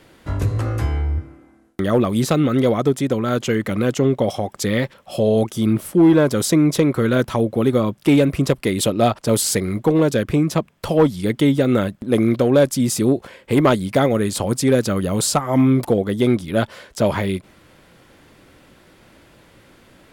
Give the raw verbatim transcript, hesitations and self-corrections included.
有留意新聞嘅話都知道咧，最近咧中國學者賀建奎咧就聲稱佢咧透過呢個基因編輯技術啦，就成功咧就係編輯胎兒嘅基因啊，令到咧至少起碼而家我哋所知咧就有三個嘅嬰兒咧就係